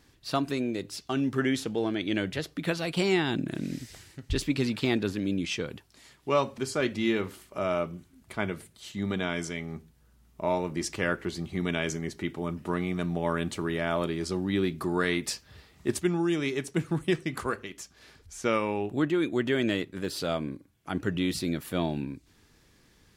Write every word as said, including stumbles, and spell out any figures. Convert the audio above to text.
something that's unproducible. I mean, you know, just because I can, and just because you can doesn't mean you should. Well, this idea of uh, kind of humanizing all of these characters and humanizing these people and bringing them more into reality is a really great. It's been really, it's been really great. So we're doing, we're doing the, this. Um, I'm producing a film